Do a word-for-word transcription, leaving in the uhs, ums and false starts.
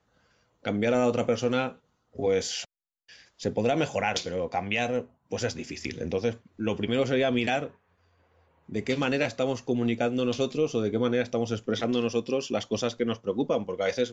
Cambiar a la otra persona, pues se podrá mejorar, pero cambiar pues es difícil. Entonces, lo primero sería mirar de qué manera estamos comunicando nosotros o de qué manera estamos expresando nosotros las cosas que nos preocupan, porque a veces